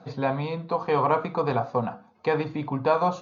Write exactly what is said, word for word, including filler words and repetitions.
aislamiento geográfico de la zona, que ha dificultado